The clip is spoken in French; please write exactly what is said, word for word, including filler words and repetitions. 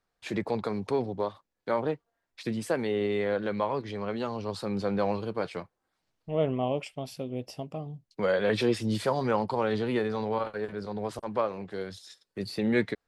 Tu les comptes comme pauvres ou pas? Mais en vrai, je te dis ça, mais euh, le Maroc, j'aimerais bien, genre, ça me, ça me dérangerait pas, tu vois. Ouais, le Maroc, je pense que ça doit être sympa, hein. Ouais, l'Algérie, c'est différent, mais encore, l'Algérie, il y a des endroits, il y a des endroits sympas, donc euh, c'est c'est mieux